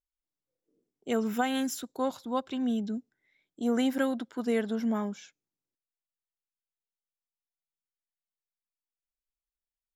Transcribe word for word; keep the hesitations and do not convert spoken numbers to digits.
Ele vem em socorro do oprimido e livra-o do poder dos maus.